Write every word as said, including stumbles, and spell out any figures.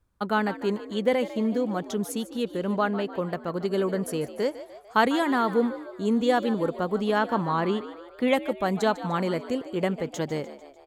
மாகாணத்தின் இதர ஹிந்து மற்றும் சீக்கிய பெரும்பான்மை கொண்ட பகுதிகளுடன் சேர்த்து, ஹரியானாவும் இந்தியாவின் ஒரு பகுதியாக மாறி கிழக்கு பஞ்சாப் மாநிலத்தில் இடம்பெற்றது.